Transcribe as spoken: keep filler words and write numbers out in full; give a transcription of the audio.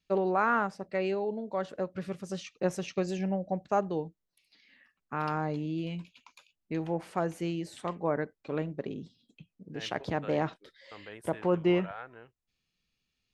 celular, só que aí eu não gosto, eu prefiro fazer essas essas coisas no computador. Aí eu vou fazer isso agora que eu lembrei. Vou É deixar aqui importante aberto para também para se poder. demorar, né?